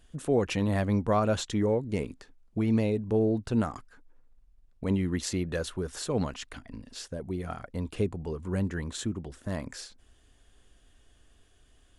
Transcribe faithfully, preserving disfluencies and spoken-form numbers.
Fortune having brought us to your gate, we made bold to knock, when you received us with so much kindness that we are incapable of rendering suitable thanks.